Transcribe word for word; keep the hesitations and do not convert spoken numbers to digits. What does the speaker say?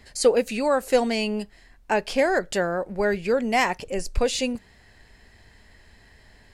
So if you're filming a character where your neck is pushing